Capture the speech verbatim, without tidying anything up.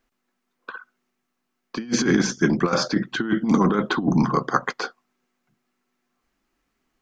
Diese ist in Plastiktüten oder Tuben verpackt.